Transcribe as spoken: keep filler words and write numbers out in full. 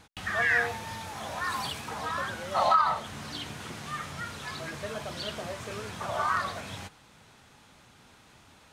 Bueno, esta es la camioneta, es el único.